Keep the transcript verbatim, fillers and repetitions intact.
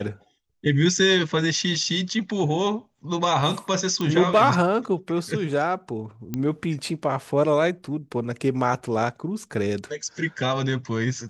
Ele viu você fazer xixi e te empurrou no barranco pra você No sujar. barranco, pra eu sujar, pô. Meu pintinho pra fora lá e tudo, pô. Naquele mato lá, cruz credo. Como é que explicava depois?